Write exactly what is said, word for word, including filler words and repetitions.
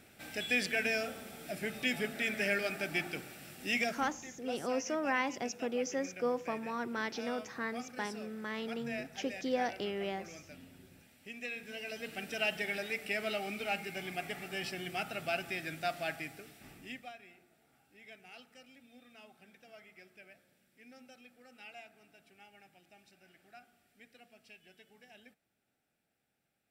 Chhattisgarh fifty fifty ಅಂತ ಹೇಳುವಂತದ್ದಿತ್ತು. Costs may also rise as producers go for more marginal tons by mining trickier areas. ಹಿಂದಿನ ದಿನಗಳಲ್ಲಿ ಪಂಚರಾಜ್ಯಗಳಲ್ಲಿ ಕೇವಲ ಒಂದು ರಾಜ್ಯದಲ್ಲಿ ಮಧ್ಯಪ್ರದೇಶದಲ್ಲಿ ಮಾತ್ರ ಭಾರತೀಯ ಜನತಾ ಪಾರ್ಟಿ ಇತ್ತು. ಈ ಬಾರಿ ಈಗ ನಾಲ್ಕರಲ್ಲಿ ಮೂರು ನಾವು ಖಂಡಿತವಾಗಿ ಗೆಲ್ತೇವೆ. ಇನ್ನೊಂದರಲ್ಲಿ ಕೂಡ ನಾಳೆ ಆಗುವಂತ ಚುನಾವಣಾ ಫಲಿತಾಂಶದಲ್ಲಿ ಕೂಡ ಮಿತ್ರ ಪಕ್ಷದ ಜೊತೆ ಕೂಡ ಅಲ್ಲಿ